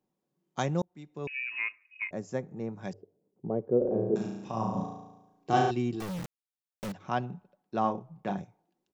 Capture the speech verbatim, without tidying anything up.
I know people exact name has Michael Allen Palmer, Tan Lee Leng, and Han Lao Da.